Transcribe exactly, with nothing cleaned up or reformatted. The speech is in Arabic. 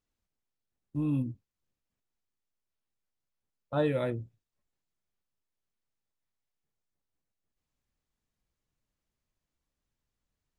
امم. ايوه ايوه.